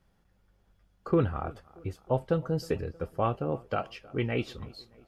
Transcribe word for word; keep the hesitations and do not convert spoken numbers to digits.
Koenraad is often considered the father of Dutch Renaissance.